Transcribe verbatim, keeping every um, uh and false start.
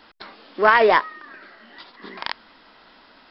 Raya.